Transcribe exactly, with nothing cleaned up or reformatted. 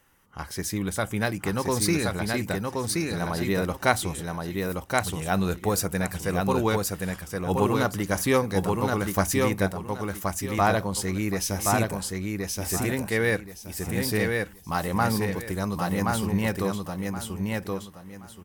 accesibles al final y que no consiguen al final y que no consiguen en la mayoría de los casos en la mayoría de los casos llegando después a tener que hacerlo por web a tener que hacerlo o por una aplicación que tampoco les facilita tampoco les facilita para conseguir esas para conseguir esas se tienen que ver y se tienen que ver mare magnum tirando también de sus nietos también de sus nietos